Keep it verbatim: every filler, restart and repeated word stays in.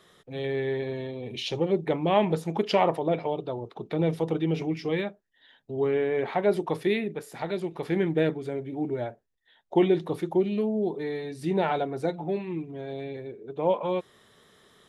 آه، الشباب اتجمعهم، بس ما كنتش اعرف والله الحوار دوت. كنت انا الفتره دي مشغول شويه، وحجزوا كافيه، بس حجزوا الكافيه من بابه زي ما بيقولوا يعني. كل الكافيه كله آه، زينه على مزاجهم، آه، اضاءه.